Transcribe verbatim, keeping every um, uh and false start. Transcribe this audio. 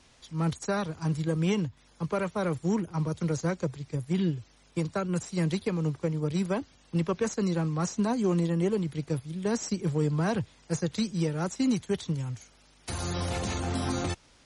Mandratsara, Andilamena, Amparafaravola, Ambatondrazaka, Brikaville. Entanina Tsiandrika manomboka ny ariva ny mpampiasa ny ranomasina eo anelanela ny Brikaville sy Voemara satria iaratsy ny toetry ny andro.